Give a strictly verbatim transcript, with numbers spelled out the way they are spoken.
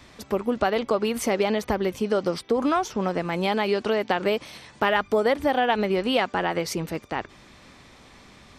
Por culpa del COVID se habían establecido dos turnos, uno de mañana y otro de tarde, para poder cerrar a mediodía para desinfectar.